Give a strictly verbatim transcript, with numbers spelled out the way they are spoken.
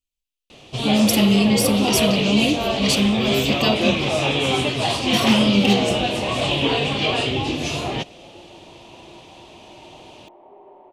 كانوا مسمينه الثوب الأسود الرملي علشان هو في كوكب محمر جدا.